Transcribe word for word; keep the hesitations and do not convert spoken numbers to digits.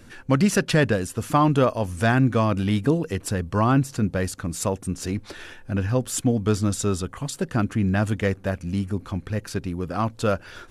Modisa Cheda is the founder of Vanguard Legal. It's a Bryanston-based consultancy, and it helps small businesses across the country navigate that legal complexity without uh,